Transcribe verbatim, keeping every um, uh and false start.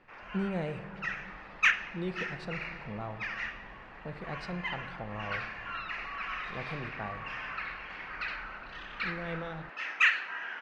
นี่ไงนี่คือแอคชั่นของเรามันคือแอคชั่นทันของเราแล้วแค่หนีไปง่ายมาก